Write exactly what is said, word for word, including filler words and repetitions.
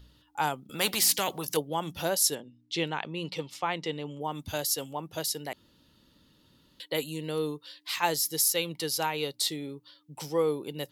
Um, maybe start with the one person. Do you know what I mean? Confiding in one person, one person that that you know has the same desire to grow in the